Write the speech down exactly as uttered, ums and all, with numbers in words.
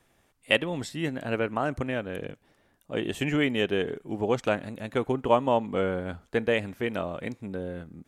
Ja, det må man sige. Han, han har været meget imponerende. Og jeg synes jo egentlig, at uh, Uwe Rösler, han, han kan jo kun drømme om uh, den dag, han finder enten uh,